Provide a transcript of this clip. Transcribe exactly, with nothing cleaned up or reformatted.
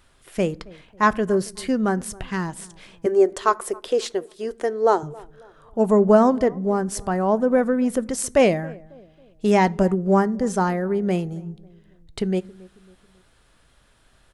Fate, after those two months passed in the intoxication of youth and love, overwhelmed at once by all the reveries of despair, he had but one desire remaining, to make